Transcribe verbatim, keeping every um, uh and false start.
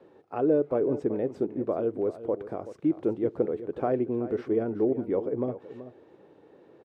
alle bei uns im Netz und überall, wo es Podcasts gibt. Und ihr könnt euch beteiligen, beschweren, loben, wie auch immer.